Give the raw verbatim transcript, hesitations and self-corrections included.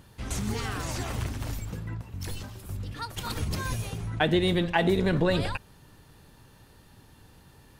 I didn't even I didn't even blink.